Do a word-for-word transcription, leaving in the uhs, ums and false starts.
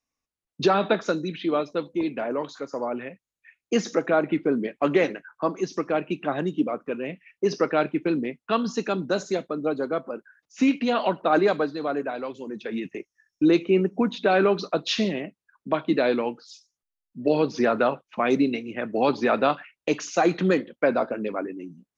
जहां तक संदीप श्रीवास्तव के डायलॉग्स का सवाल है, इस प्रकार की फिल्में, अगेन हम इस प्रकार की कहानी की बात कर रहे हैं, इस प्रकार की फिल्में कम से कम दस या पंद्रह जगह पर सीटियां और तालियां बजने वाले डायलॉग्स होने चाहिए थे। लेकिन कुछ डायलॉग्स अच्छे हैं, बाकी डायलॉग्स बहुत ज्यादा फायरी नहीं है, बहुत ज्यादा एक्साइटमेंट पैदा करने वाले नहीं है।